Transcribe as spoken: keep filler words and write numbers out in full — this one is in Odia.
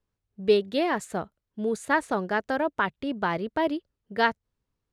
ବେଗେ ଆସ, ମୂଷା ସଙ୍ଗାତର ପାଟି ବାରି ପାରି ଗା